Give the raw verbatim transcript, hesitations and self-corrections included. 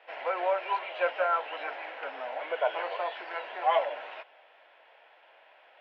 भाई और जो भी चर्चा है आपको जैसे भी करना हो, साफ सुथरा